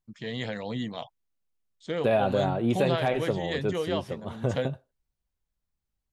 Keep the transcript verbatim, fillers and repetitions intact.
很便宜很容易嘛，所以我对啊对啊，们医生通常也开什么我会去研就究药品的吃什么。名称。